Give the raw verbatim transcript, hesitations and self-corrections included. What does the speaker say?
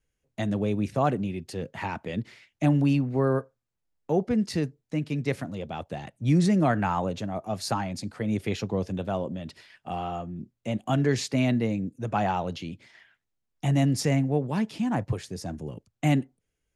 and the way we thought it needed to happen. And we were open to thinking differently about that, using our knowledge and our, of science and craniofacial growth and development, um, and understanding the biology, and then saying, well, why can't I push this envelope? And